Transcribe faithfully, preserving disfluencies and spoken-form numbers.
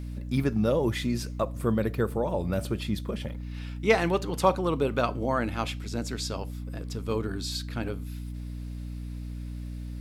even though she's up for Medicare for All, and that's what she's pushing. Yeah, and we'll, we'll talk a little bit about Warren, how she presents herself to voters kind of